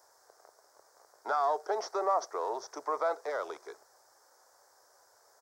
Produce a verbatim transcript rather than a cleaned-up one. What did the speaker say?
Now pinch the nostrils to prevent air leakage.